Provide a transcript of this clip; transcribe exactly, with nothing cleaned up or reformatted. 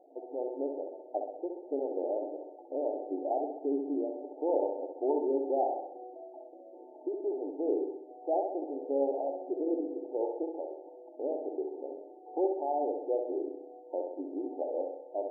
The transmission of six kilograms and the added safety and control of four-wheel drive. Features include traction control and stability control systems, air conditioning, full power accessories, S P D player, and